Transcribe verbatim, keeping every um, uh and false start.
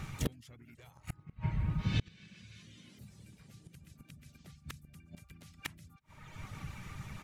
responsabilidad.